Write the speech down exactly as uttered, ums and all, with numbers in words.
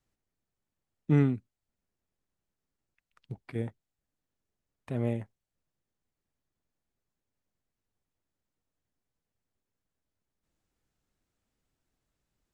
امم. اوكي. تمام.